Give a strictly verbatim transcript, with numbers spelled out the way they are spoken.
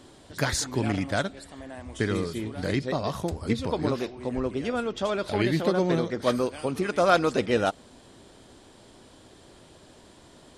casco militar, pero sí, sí, de ahí sí, para abajo... Ahí eso como lo, que, como lo que llevan los chavales jóvenes ahora, pero que cuando con cierta edad no te queda.